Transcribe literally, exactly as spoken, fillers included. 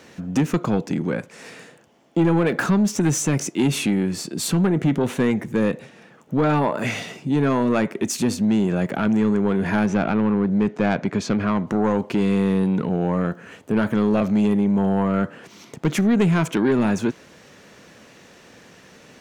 difficulty with. You know, when it comes to the sex issues, so many people think that, well, you know, like, it's just me. Like, I'm the only one who has that. I don't want to admit that because somehow I'm broken or they're not going to love me anymore. But you really have to realize,